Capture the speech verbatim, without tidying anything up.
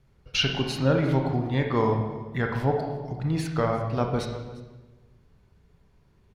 Przykucnęli wokół niego, jak wokół ogniska dla bez...